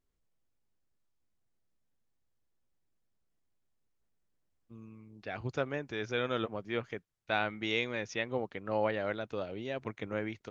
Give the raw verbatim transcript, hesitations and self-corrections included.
Mm, Ya justamente, ese era uno de los motivos que también me decían como que no vaya a verla todavía porque no he visto